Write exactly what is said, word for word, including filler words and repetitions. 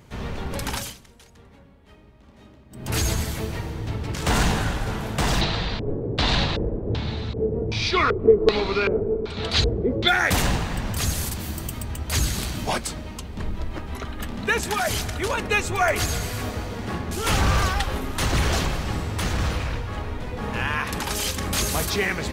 Sure it came from over there. He's back! What? This way! He went this way! Ah! My jam is